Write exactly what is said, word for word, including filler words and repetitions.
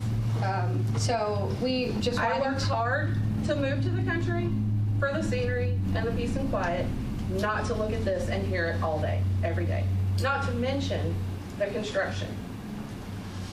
Um, so we just I worked hard to move to the country for the scenery and the peace and quiet, not to look at this and hear it all day, every day. Not to mention the construction.